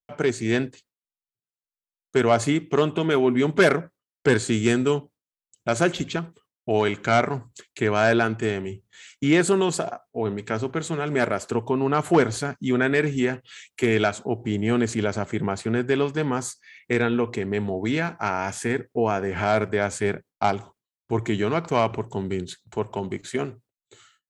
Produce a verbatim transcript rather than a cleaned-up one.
presidente. Pero así pronto me volví un perro persiguiendo la salchicha o el carro que va delante de mí. Y eso nos, o en mi caso personal, me arrastró con una fuerza y una energía que las opiniones y las afirmaciones de los demás eran lo que me movía a hacer o a dejar de hacer algo. Porque yo no actuaba por, convic- por convicción.